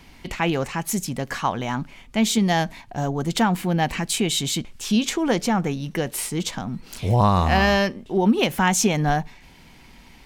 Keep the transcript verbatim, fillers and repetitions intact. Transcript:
他有他自己的考量，但是呢，呃，我的丈夫呢，他确实是提出了这样的一个辞呈。哇，呃，我们也发现呢，